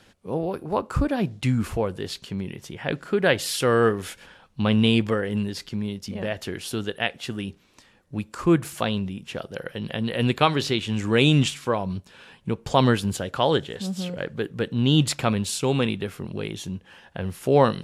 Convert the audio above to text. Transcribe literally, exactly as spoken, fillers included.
well, what could I do for this community? How could I serve my neighbor in this community yeah. better so that actually we could find each other? And, and, and the conversations ranged from, you know, plumbers and psychologists, mm-hmm. right? But but needs come in so many different ways and, and forms.